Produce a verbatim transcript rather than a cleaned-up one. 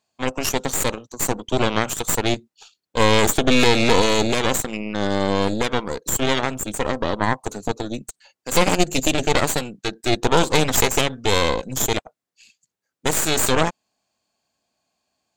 إن كل شوية تخسر تخسر بطولة ما اعرفش تخسر ايه. آه، اسلوب ال- ال- اللعب اصلا، آه، اللعبة اسلوب اللعب عندي في الفرقة بقى معقد الفترة دي. ففي حاجات كتير كده اصلا ت- ت- تبوظ اي نفسية لعب آه، نص يلعب. بس الصراحة